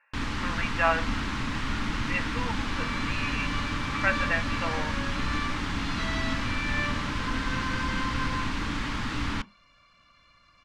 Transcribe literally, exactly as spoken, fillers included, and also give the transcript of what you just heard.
really does behoove the presidential